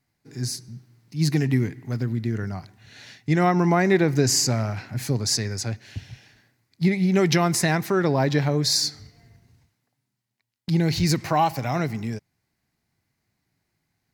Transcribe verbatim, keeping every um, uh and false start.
is he's going to do it, whether we do it or not. You know, I'm reminded of this, uh, I feel to say this. I, you, you know John Sanford, Elijah House? You know, he's a prophet. I don't know if you knew that.